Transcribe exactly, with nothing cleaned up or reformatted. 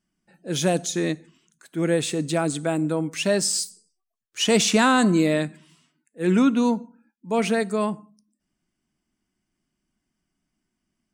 rzeczy, które się dziać będą przez przesianie ludu Bożego